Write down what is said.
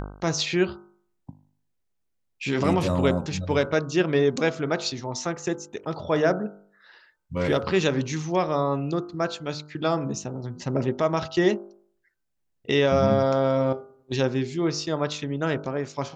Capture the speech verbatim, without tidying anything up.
pas sûr. Je, vraiment, je pourrais, je pourrais pas te dire, mais bref, le match s'est joué en cinq sept, c'était incroyable. Ouais. Puis après, j'avais dû voir un autre match masculin, mais ça ne m'avait pas marqué. Et euh, mmh. j'avais vu aussi un match féminin, et pareil, franchement,